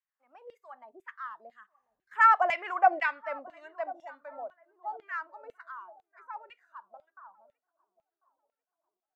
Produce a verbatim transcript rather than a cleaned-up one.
ไม่มีส่วนไหนที่สะอาดเลยค่ะคราบอะไรไม่รู้ดำๆเต็มพื้นเต็มพรมไปหมดห้องน้ำก็ไม่สะอาดไม่ทราบว่าได้ขัดบ้างหรือเปล่าคะ